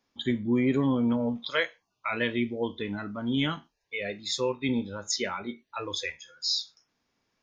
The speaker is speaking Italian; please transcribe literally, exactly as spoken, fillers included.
Contribuirono inoltre alle rivolte in Albania e ai disordini razziali a Los Angeles.